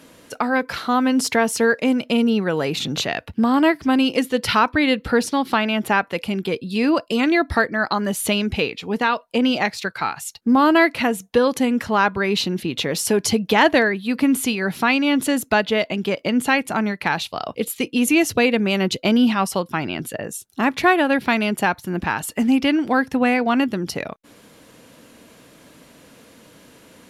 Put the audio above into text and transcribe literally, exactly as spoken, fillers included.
are a common stressor in any relationship. Monarch Money is the top-rated personal finance app that can get you and your partner on the same page without any extra cost. Monarch has built-in collaboration features, so together you can see your finances, budget, and get insights on your cash flow. It's the easiest way to manage any household finances. I've tried other finance apps in the past, and they didn't work the way I wanted them to.